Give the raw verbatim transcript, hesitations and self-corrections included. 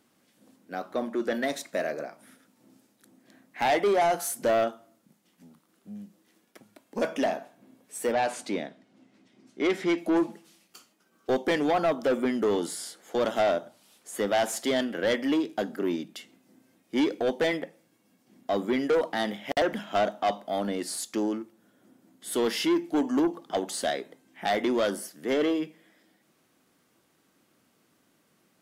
Now come to the next paragraph. Hardy asks the butler, Sebastian, if he could open one of the windows for her. Sebastian readily agreed. He opened a window and helped her up on a stool so she could look outside. Hardy was very